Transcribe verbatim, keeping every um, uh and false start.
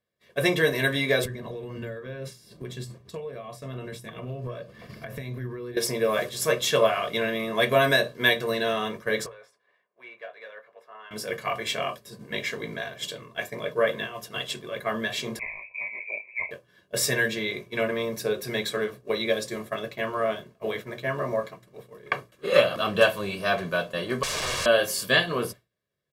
I think during the interview, you guys were getting a little nervous, which is totally awesome and understandable. But I think we really just need to like just like chill out. You know what I mean? Like when I met Magdalena on Craigslist, we got together a couple times at a coffee shop to make sure we meshed. And I think like right now, tonight should be like our meshing time, a synergy. You know what I mean? To to make sort of what you guys do in front of the camera and away from the camera more comfortable for you. Yeah, I'm definitely happy about that. Your uh, Sven was